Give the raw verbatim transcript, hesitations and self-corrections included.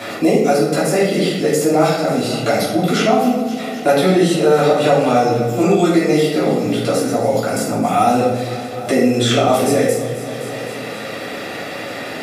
Nee, also tatsächlich, letzte Nacht habe ich ganz gut geschlafen. Natürlich äh, habe ich auch mal unruhige Nächte und das ist aber auch ganz normal, denn Schlaf ist ja jetzt